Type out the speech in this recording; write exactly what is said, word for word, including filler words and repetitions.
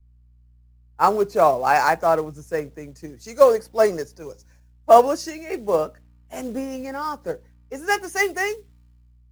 I'm with y'all. I, I thought it was the same thing too. She go explain this to us. Publishing a book and being an author. Isn't that the same thing?